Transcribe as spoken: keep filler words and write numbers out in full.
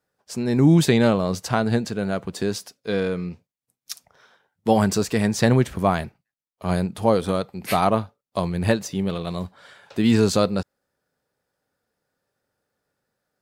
sådan en uge senere, eller noget, så tager han hen til den her protest, øhm, hvor han så skal have en sandwich på vejen. Og han tror jo så, at den starter om en halv time eller noget. Det viser sig så, at den er